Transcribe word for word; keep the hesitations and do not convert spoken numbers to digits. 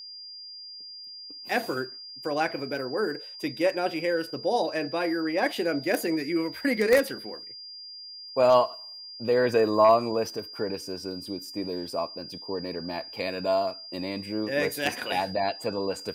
effort, for lack of a better word, to get Najee Harris the ball. And by your reaction, I'm guessing that you have a pretty good answer for me. Well, there's a long list of criticisms with Steelers offensive coordinator Matt Canada and Andrew. Exactly. Let's just add that to the list of